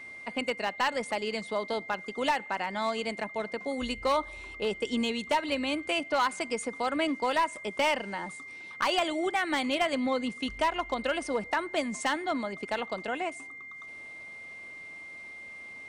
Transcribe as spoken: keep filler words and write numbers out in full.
La gente tratar de salir en su auto particular para no ir en transporte público, este, inevitablemente esto hace que se formen colas eternas. ¿Hay alguna manera de modificar los controles o están pensando en modificar los controles?